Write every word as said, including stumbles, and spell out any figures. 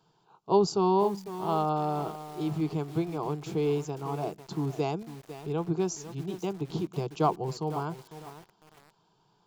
Also, uh, if you can bring your own trays and all that to them, you know, because you need them to keep their job also, ma.